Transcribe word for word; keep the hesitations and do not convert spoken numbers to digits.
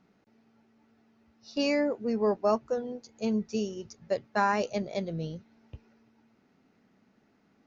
Here we were welcomed indeed, but by an enemy.